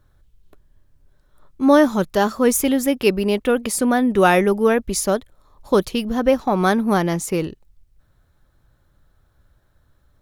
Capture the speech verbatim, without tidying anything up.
মই হতাশ হৈছিলো যে কেবিনেটৰ কিছুমান দুৱাৰ লগোৱাৰ পিছত সঠিকভাৱে সমান হোৱা নাছিল।